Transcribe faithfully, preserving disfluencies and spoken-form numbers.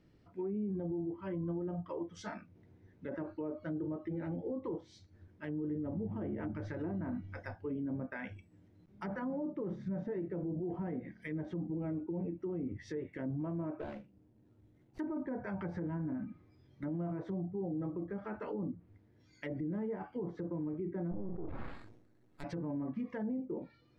apoy nabubuhay na walang kautusan. Datapwat nang dumating ang utos, ay muling nabuhay ang kasalanan at ako'y namatay. At ang utos na sa ikabubuhay ay nasumpungan kung ito'y sa ikamamatay. Sapagkat ang kasalanan ng mga kasumpong ng pagkakataon ay dinaya ako sa pamagitan ng utos. At sa pamagitan nito